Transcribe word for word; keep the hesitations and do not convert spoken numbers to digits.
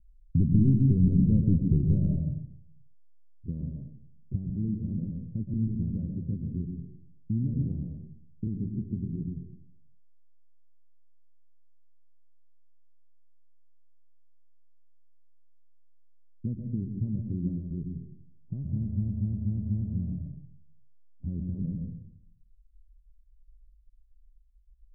The police team has started to there. God, can't believe Thomas has ruined my day because of this. You know why? It'll be because of this. Let's see if Thomas will like this. Ha ha ha ha ha ha ha. Hey Thomas.